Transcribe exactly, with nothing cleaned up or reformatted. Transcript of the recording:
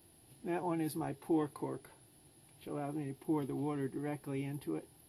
That one is my pour cork, which allows me to pour the water directly into it.